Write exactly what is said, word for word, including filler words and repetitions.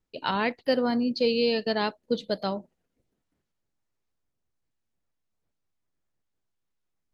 Art करवानी चाहिए, अगर आप कुछ बताओ।